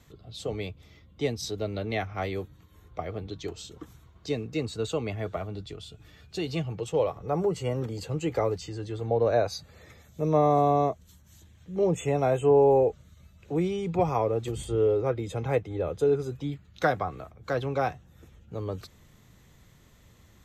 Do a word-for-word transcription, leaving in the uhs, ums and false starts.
寿命，电池的能量还有百分之九十，电电池的寿命还有百分之九十，这已经很不错了。那目前里程最高的其实就是 Model S， 那么目前来说，唯一不好的就是它里程太低了，这个是低盖版的，盖中盖，那么。